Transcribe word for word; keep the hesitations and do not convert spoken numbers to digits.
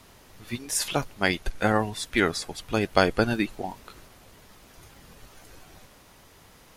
Vince's flatmate Errol Spears was played by Benedict Wong.